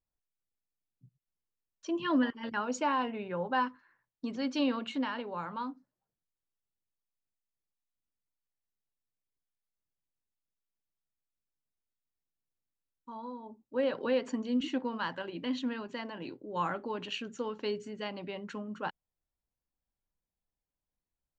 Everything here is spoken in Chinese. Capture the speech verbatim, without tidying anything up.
今天我们来聊一下旅游吧。你最近有去哪里玩儿吗？哦，我也我也曾经去过马德里，但是没有在那里玩儿过，只是坐飞机在那边中转。